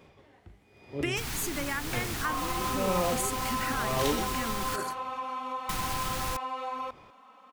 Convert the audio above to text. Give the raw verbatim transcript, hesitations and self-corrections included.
Beth sydd ei angen arnyn nhw i sicrhau gelwch?